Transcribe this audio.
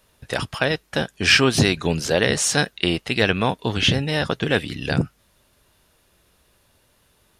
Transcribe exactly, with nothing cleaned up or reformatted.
L'interprète, José González, est également originaire de la ville.